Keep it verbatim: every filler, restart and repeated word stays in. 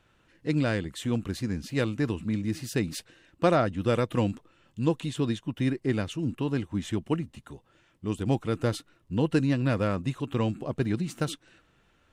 En la elección presidencial de dos mil dieciséis, para ayudar a Trump, no quiso discutir el asunto del juicio político. Los demócratas no tenían nada, dijo Trump a periodistas,